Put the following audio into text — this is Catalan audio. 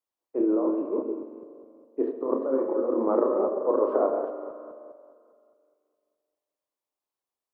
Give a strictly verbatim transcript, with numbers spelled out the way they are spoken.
El loquio es torta de color marrón o rosada.